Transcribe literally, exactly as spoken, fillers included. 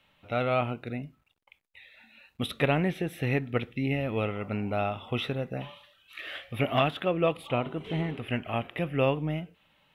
रहा करें। मुस्कुराने से सेहत बढ़ती है और बंदा खुश रहता है। तो फ्रेंड आज का व्लॉग स्टार्ट करते हैं। तो फ्रेंड आज के व्लॉग में